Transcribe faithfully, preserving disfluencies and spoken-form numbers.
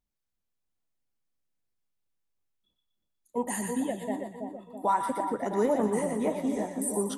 انت هتبيع فعلا. وعلى فكره الادويه انت هتبيع فيها، بس